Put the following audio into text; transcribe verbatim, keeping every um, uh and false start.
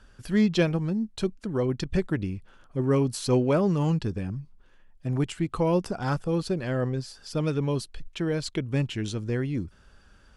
The three gentlemen took the road to Picardy, a road so well known to them, and which recalled to Athos and Aramis some of the most picturesque adventures of their youth.